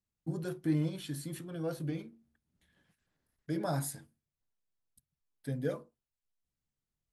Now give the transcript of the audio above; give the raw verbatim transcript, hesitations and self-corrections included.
Muda, preenche, assim, fica um negócio bem, bem massa, entendeu?